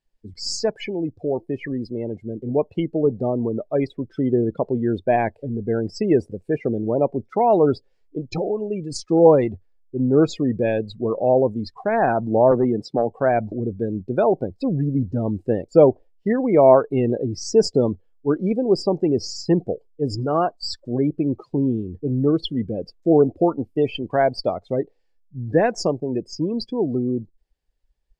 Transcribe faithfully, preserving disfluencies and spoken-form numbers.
Exceptionally poor fisheries management. And what people had done when the ice retreated a couple years back in the Bering Sea is the fishermen went up with trawlers and totally destroyed the nursery beds where all of these crab larvae and small crab would have been developing. It's a really dumb thing. So here we are in a system where even with something as simple as not scraping clean the nursery beds for important fish and crab stocks, right? That's something that seems to elude